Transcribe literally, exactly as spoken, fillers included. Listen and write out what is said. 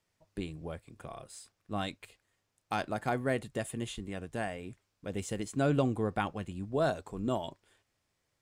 being working class. Like, I like I read a definition the other day where they said it's no longer about whether you work or not.